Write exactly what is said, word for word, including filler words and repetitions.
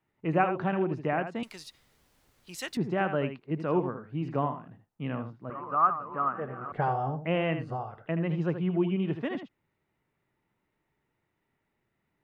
Is that kind of what his dad's saying? Because he said to his dad, like, it's over. He's gone. You know, like, Zod's done. Kal-El and Zod. And then he's like, well, you need to finish.